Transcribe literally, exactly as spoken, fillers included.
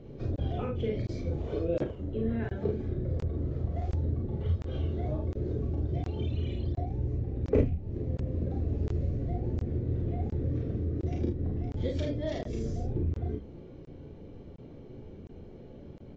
objects you have. Just like this.